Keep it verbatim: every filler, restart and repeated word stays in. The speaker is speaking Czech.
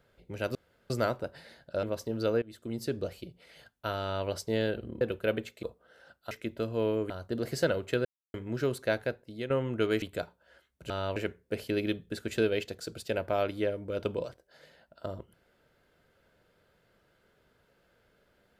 Možná to znáte. Vlastně vzali výzkumníci blechy a vlastně do krabičky a toho a ty blechy se naučily, můžou skákat jenom do vejšíka. Protože ve chvíli, kdy vyskočili vejš, tak se prostě napálí a bude to bolet. A